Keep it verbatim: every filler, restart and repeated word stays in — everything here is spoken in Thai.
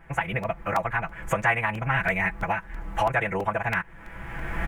ใส่นิดนึงว่าแบบเราค่อนข้างแบบสนใจในงานนี้มากๆอะไรเงี้ยแบบว่าพร้อมจะเรียนรู้พร้อมจะพัฒนา